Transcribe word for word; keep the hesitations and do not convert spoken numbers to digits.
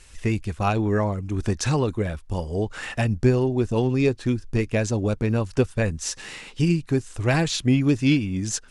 Think if I were armed with a telegraph pole, and Bill with only a toothpick as a weapon of defense. He could thrash me with ease.